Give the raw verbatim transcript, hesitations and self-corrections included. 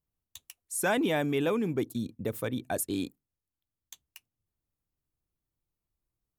Saniya mai launin baƙi da fari a tsaye.